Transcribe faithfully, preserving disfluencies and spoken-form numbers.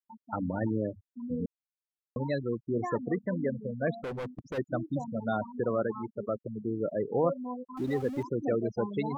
а мания. У меня получился претендент, знаешь, что вы можете писать там письма на первородиста по комеду точка ай о или записывать аудиосообщение